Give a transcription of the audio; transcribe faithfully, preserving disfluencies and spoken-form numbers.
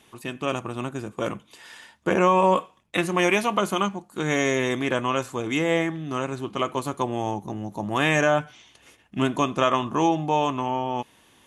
por ciento de las personas que se fueron. Pero en su mayoría son personas que, mira, no les fue bien, no les resultó la cosa como, como, como era, no encontraron rumbo, no